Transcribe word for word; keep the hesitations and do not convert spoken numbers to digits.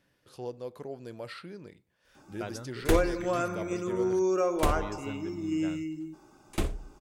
хладнокровной машиной для достижения каких-то определенных